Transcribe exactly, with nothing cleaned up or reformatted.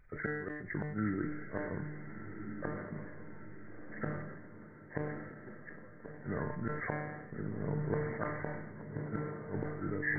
I can't listen to my music. Um, um, you know, you know, you know, nobody does.